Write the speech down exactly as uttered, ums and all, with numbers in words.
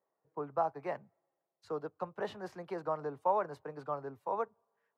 pulled back again. So the compression of this linking has gone a little forward and the spring has gone a little forward.